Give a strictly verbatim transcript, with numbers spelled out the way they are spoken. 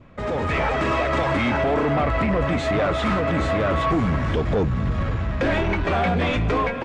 Y por martinoticias y noticias punto com. Tempranito.